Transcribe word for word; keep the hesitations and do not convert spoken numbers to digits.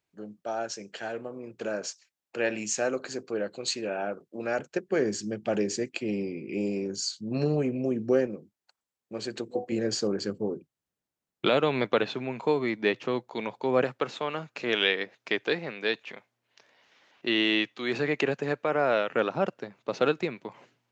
en paz, en calma, mientras realiza lo que se podría considerar un arte, pues me parece que es muy, muy bueno. No sé tú qué opinas sobre ese hobby. Claro, me parece un buen hobby. De hecho, conozco varias personas que le que tejen, de hecho. Y tú dices que quieres tejer para relajarte, pasar el tiempo.